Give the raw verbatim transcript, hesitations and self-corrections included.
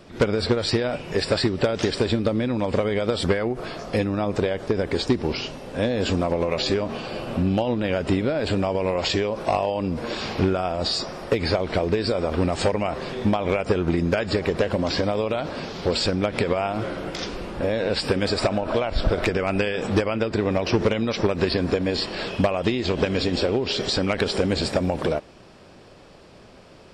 Per desgràcia, esta ciutat i este ajuntament una altra vegada es veu en un altre acte d'aquest tipus. Eh? És una valoració molt negativa, és una valoració on l'exalcaldessa, d'alguna forma, malgrat el blindatge que té com a senadora, pues sembla que va... Eh, els temes estan molt clars, perquè davant, de, davant del Tribunal Suprem no es plantegen temes baladís o temes insegurs, sembla que els temes estan molt clars.